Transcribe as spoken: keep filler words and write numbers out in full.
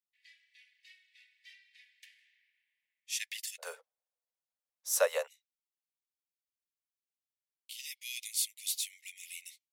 Chapitre deux. Sayan. Qu'il est beau dans son costume bleu marine.